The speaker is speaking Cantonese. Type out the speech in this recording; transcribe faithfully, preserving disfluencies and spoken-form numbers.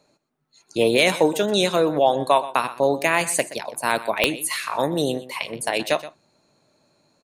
爺爺好鍾意去旺角百步街食油炸鬼、炒麵艇仔粥